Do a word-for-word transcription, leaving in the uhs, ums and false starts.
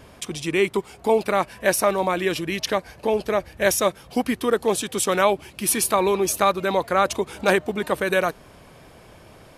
de direito, contra essa anomalia jurídica, contra essa ruptura constitucional que se instalou no Estado democrático na República Federal.